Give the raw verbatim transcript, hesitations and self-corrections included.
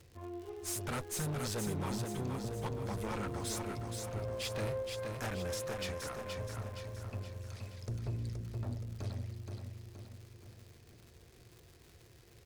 Ztracen v zemi Mazatů od Pavla Radost. Čte Ernest Čeka.